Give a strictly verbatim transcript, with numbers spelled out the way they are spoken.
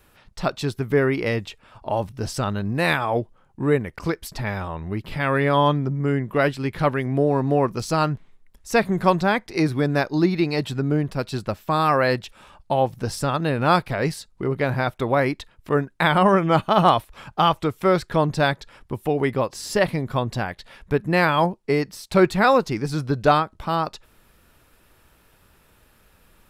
touches the very edge of the sun. And now we're in Eclipse Town. We carry on, the moon gradually covering more and more of the sun. Second contact is when that leading edge of the moon touches the far edge of the sun. And in our case, we were going to have to wait for an hour and a half after first contact before we got second contact. But now it's totality. This is the dark part